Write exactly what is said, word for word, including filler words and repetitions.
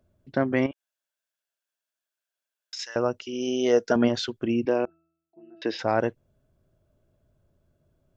E também cela que é também é suprida quando necessária.